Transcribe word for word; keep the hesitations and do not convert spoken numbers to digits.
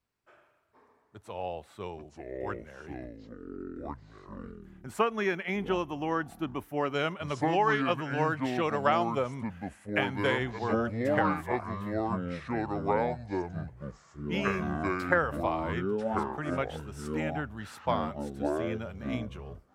It's all so it's ordinary. All so ordinary. And suddenly an angel of the Lord stood before them, and, and the glory of the Lord showed around them, and they were terrified. The Lord showed around them. Being terrified is pretty much the standard response to seeing an angel